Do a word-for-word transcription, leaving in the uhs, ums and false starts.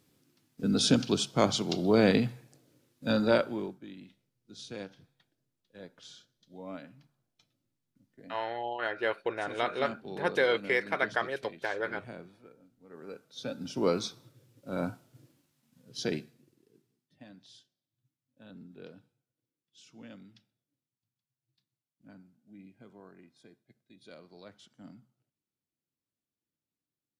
in the simplest possible way, and that will be the set x, y. Okay. อ๋ออยากเจอคนนั้นแล้วถ้าเจอเคสฆาตกรรมนี่ตกใจไหมครับ whatever that sentence was, uh, say tense and uh, swim, and we have already say picked these out of the lexicon.